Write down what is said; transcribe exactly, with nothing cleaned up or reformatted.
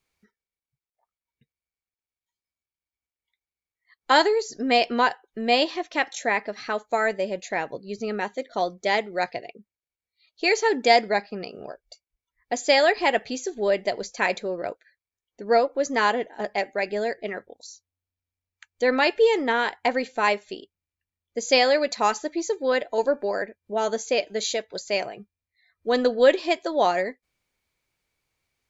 Others may, may have kept track of how far they had traveled using a method called dead reckoning. Here's how dead reckoning worked. A sailor had a piece of wood that was tied to a rope. The rope was knotted at regular intervals. There might be a knot every five feet. The sailor would toss the piece of wood overboard while the, sa the ship was sailing. When the wood hit the water,